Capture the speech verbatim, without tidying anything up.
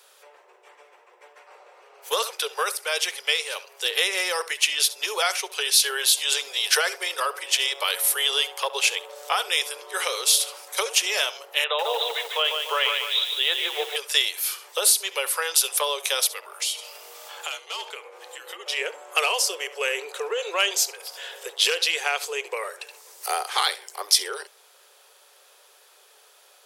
Welcome to Mirth, Magic, and Mayhem, the A A R P G's new actual play series using the Dragonbane R P G by Free League Publishing. I'm Nathan, your host, co-G M, and I'll also be playing Brains, the Indian Wolfkin Thief. Let's meet my friends and fellow cast members. I'm Malcolm, your co-G M, and I'll also be playing Corinne Rhinesmith, the judgy halfling bard. Uh, hi, I'm Tyr.